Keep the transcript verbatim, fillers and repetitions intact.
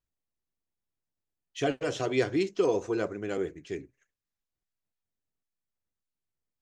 ¿Ya las habías visto o fue la primera vez, Michelle?